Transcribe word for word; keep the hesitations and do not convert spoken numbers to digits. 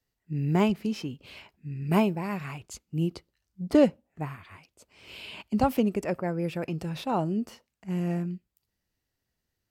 mijn visie, mijn waarheid, niet de waarheid. En dan vind ik het ook wel weer zo interessant. Uh,